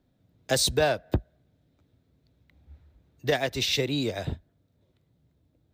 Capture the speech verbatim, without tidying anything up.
أسباب دعت الشريعة